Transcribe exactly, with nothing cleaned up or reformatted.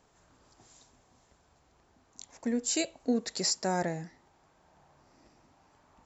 включи утки старые